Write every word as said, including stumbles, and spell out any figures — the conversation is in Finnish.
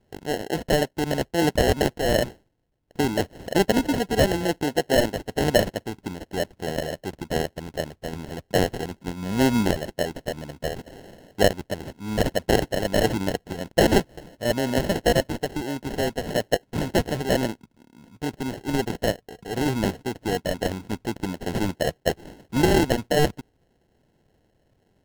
Uskallettiin mennä pyytämässä sinne. Mutta nyt me tilanne näkyy tätä hyvästä tutkimuslähtöä tutkipäivästä, mitä me tällaisella nummella tältä tämmöinen lähdyttävä pöytäilevä esimerkkiä. Tämmöinen tärätystäsi uutiselta, että tässä sellainen tutkimus yliopistoryhmän tutkijoita on tehnyt tutkimuksen siitä, että meidän täytyy